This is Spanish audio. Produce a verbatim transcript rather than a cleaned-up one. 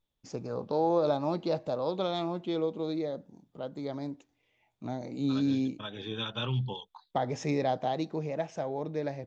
Y se quedó toda la noche, hasta la otra la noche del otro día, prácticamente. ¿no? Y para que, para que se hidratara un poco. Para que se hidratara y cogiera sabor de las